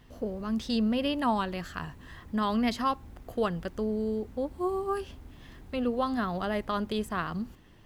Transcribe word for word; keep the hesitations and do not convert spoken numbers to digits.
โหบางทีไม่ได้นอนเลยค่ะน้องเนี่ยชอบข่วนประตูโอ้ยไม่รู้ว่าเหงาอะไรตอนตีสาม